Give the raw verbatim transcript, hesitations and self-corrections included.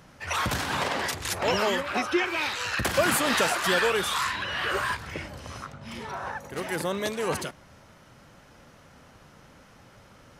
¡Oh! ¡Izquierda! ¡Ay, son chasqueadores! Creo que son mendigos chasqueadores.